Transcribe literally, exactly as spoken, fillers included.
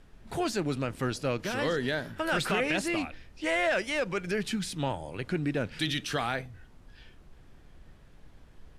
Of course it was my first thought, guys. Sure, yeah. I'm not first crazy. Thought, best thought. Yeah, yeah, but they're too small. It couldn't be done. Did you try?